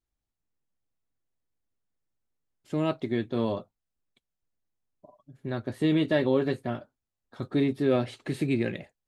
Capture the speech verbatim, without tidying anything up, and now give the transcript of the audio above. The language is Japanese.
そうなってくると、なんか生命体が俺たちの確率は低すぎるよね。